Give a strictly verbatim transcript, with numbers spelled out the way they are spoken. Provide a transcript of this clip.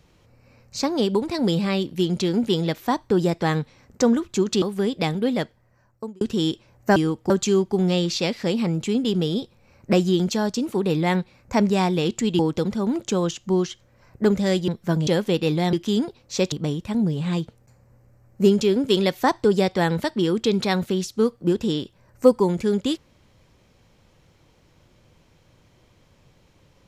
Sáng ngày bốn tháng mười hai, Viện trưởng Viện Lập pháp Tô Gia Toàn, trong lúc chủ trì với đảng đối lập, ông biểu thị vào chiều Cao Chu cùng ngày sẽ khởi hành chuyến đi Mỹ, đại diện cho chính phủ Đài Loan tham gia lễ truy điệu Tổng thống George Bush, đồng thời vào ngày trở về Đài Loan dự kiến sẽ ngày bảy tháng mười hai. Viện trưởng Viện Lập pháp Tô Gia Toàn phát biểu trên trang Facebook biểu thị vô cùng thương tiếc